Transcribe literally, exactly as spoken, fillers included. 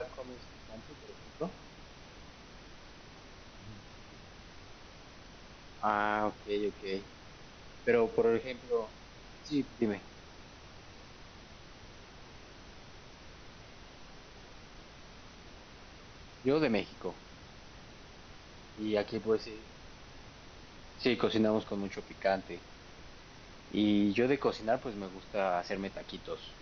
como instante, por ejemplo. Ah, ok, ok. Pero, por ejemplo, sí, dime. Yo de México. Y aquí pues sí, sí, cocinamos con mucho picante. Y yo de cocinar pues me gusta hacerme taquitos.